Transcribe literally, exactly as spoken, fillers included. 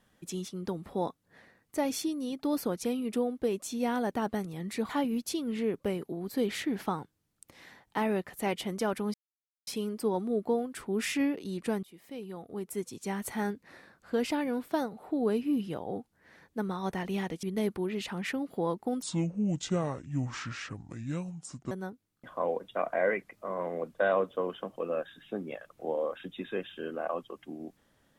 惊心动魄。在悉尼多所监狱中被羁押了大半年之后，他于近日被无罪释放。Eric 在惩教中心做木工、厨师，以赚取费用为自己加餐，和杀人犯互为狱友。那么澳大利亚的内部日常生活、工资、物价又是什么样子的呢？你好，我叫 Eric， 嗯，我在澳洲生活了十四年。我十七岁时来澳洲读